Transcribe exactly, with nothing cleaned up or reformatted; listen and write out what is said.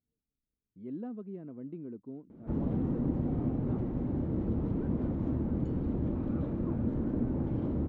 எல்லா வகையான வண்டிங்களுக்கும்